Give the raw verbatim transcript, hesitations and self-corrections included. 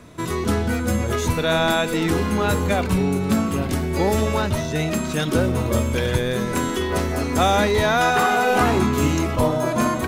Uma estrada e uma cabocla com a gente andando a pé. Ai, ai, que bom